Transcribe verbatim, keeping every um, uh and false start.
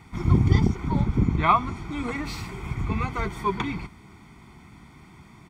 Er zit nog plastic op. Ja, omdat het nieuw is. Het komt net uit de fabriek.